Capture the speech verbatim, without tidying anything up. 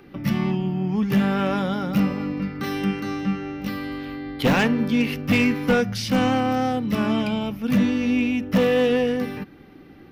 πουλιά κι άγγιχτη θα ξαναβρείτε